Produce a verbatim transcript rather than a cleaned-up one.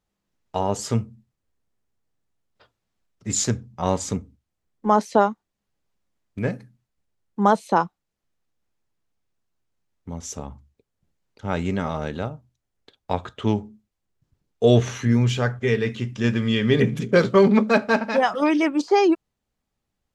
Asım. İsim. Asım. Masa. Ne? Masa. Masa. Ha yine aile. Aktu. Of yumuşak G ile kitledim yemin ediyorum. Ya öyle bir şey yok.